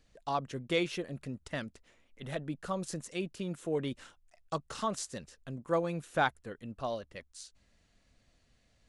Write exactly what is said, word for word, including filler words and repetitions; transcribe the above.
objurgation and contempt, it had become since eighteen forty a constant and growing factor in politics.